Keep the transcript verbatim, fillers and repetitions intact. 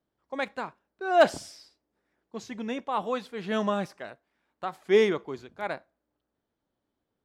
Como é que tá? Nossa, consigo nem para arroz e feijão mais, cara. Tá feio a coisa. Cara,